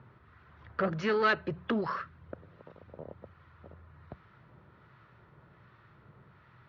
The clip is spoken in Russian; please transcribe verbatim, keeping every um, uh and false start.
Как дела, петух?